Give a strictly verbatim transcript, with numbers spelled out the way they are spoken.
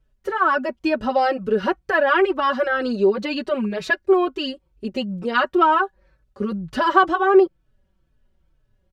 अत्र आगत्य भवान् बृहत्तराणि वाहनानि योजयितुं न शक्नोति इति ज्ञात्वा क्रुद्धः भवामि।